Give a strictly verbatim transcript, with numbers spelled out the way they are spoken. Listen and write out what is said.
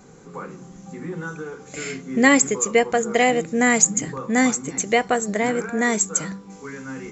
Настя, тебя поздравит Настя. Настя, тебя поздравит Настя.